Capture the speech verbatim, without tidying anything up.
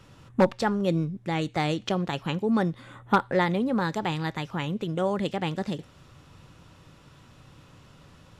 một trăm nghìn đài tệ trong tài khoản của mình. Hoặc là nếu như mà các bạn là tài khoản tiền đô thì các bạn có thể